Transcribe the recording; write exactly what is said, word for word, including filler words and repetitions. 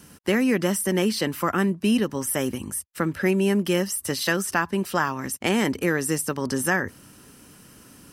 They're your destination for unbeatable savings, from premium gifts to show-stopping flowers and irresistible dessert.